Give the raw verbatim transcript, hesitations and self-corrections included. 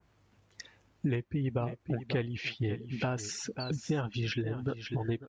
Les Pays-Bas ont qualifié Bas Verwijlen en